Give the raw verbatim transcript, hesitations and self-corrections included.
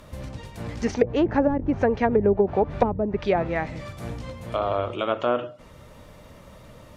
जिसमें एक हजार की संख्या में लोगों को पाबंद किया गया है। लगातार